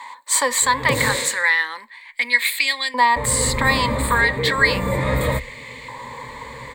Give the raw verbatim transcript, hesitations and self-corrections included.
So Sunday comes around, and you're feeling that strain for a drink.